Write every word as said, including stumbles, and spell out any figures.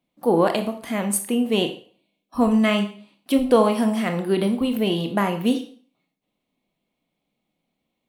của Epoch Times tiếng Việt. Hôm nay, chúng tôi hân hạnh gửi đến quý vị bài viết